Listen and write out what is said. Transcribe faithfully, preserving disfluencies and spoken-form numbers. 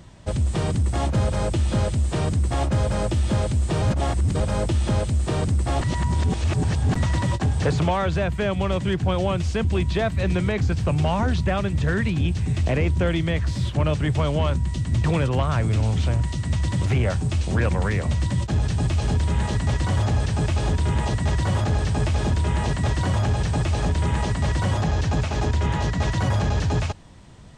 It's Mars F M one oh three point one. Simply Jeff in the mix. It's the Mars Down and Dirty at eight thirty mix. one oh three point one. Doing it live, you know what I'm saying? Via Real to Real.